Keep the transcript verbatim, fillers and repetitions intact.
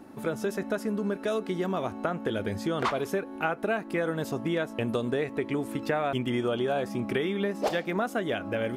francés está siendo un mercado que llama bastante la atención. Al parecer, atrás quedaron esos días en donde este club fichaba individualidades increíbles, ya que más allá de haber